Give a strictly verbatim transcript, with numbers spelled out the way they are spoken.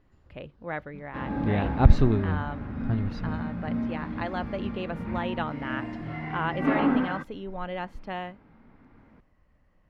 okay, wherever you're at. Right? Yeah, absolutely. Um, one hundred percent. Uh, but yeah, I love that you gave us light on that. Uh, is there anything else that you wanted us to